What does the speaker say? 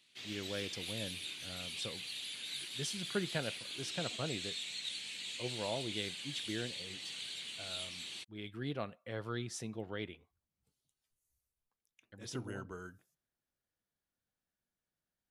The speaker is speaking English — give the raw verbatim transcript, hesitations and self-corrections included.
either way, it's a win. Um, so this is a pretty kind of this is kind of funny that overall we gave each beer an eight. Um, we agreed on every single rating. Every it's single a rare one. bird.